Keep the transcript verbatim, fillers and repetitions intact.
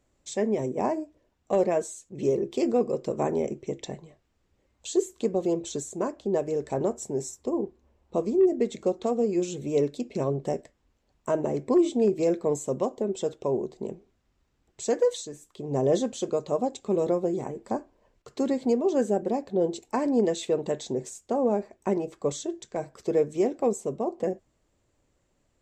pieczenia jaj oraz wielkiego gotowania i pieczenia. Wszystkie bowiem przysmaki na wielkanocny stół powinny być gotowe już w Wielki Piątek, a najpóźniej Wielką Sobotę przed południem. Przede wszystkim należy przygotować kolorowe jajka, których nie może zabraknąć ani na świątecznych stołach, ani w koszyczkach, które w Wielką Sobotę